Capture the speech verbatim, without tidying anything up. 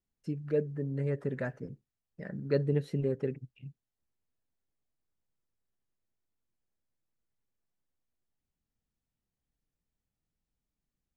نفسي بجد ان هي ترجع تاني، يعني بجد نفسي ان هي ترجع تاني.